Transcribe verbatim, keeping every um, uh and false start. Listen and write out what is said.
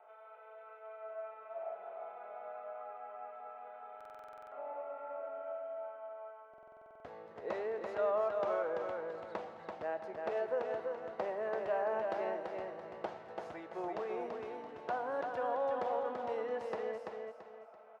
It's our first night together, and I can't sleep away. I don't wanna miss it.